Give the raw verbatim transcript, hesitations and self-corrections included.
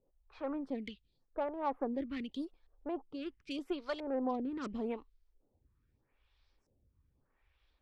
క్షమించండి, కానీ ఆ సందర్భానికి మీకు కేక్ చేసి ఇవ్వలేనేమో అని నా భయం.